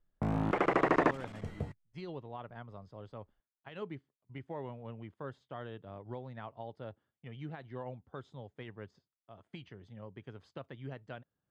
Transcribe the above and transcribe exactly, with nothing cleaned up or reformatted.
seller, and then you deal with a lot of Amazon sellers. So I know bef- before when, when we first started uh, rolling out Alta, you know, you had your own personal favorites, uh, features, you know, because of stuff that you had done